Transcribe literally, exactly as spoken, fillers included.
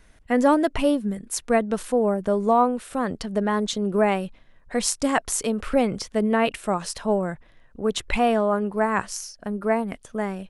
and on the pavement spread before the long front of the mansion grey, her steps imprint the night frost hoar, which pale on grass and granite lay.